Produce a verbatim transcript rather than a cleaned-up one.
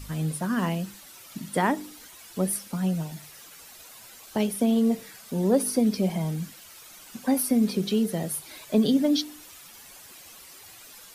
mind's eye, death was final. By saying, listen to him, listen to Jesus, and even